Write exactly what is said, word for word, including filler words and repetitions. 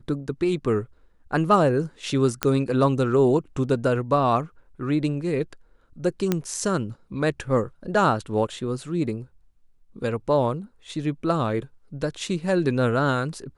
took the paper, and while she was going along the road to the darbar reading it, the king's son met her and asked what she was reading, whereupon she replied that she held in her hands a